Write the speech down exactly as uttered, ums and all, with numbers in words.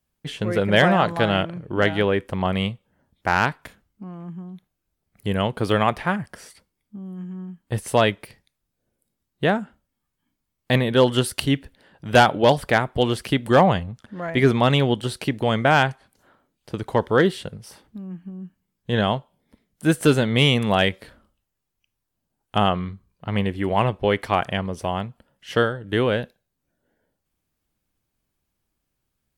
and they're not going to regulate yeah. the money back, mm-hmm. you know, because they're not taxed. Mm-hmm. It's like, yeah. And it'll just keep, that wealth gap will just keep growing. Right. Because money will just keep going back to the corporations. Mm-hmm. You know, this doesn't mean like, um, I mean, if you want to boycott Amazon, sure, do it.